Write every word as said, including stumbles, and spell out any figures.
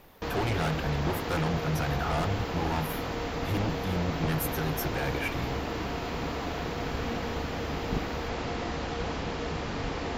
Toni reibt einen Luftballon an seinen Haaren, woraufhin ihm letztere zu Berge stehen.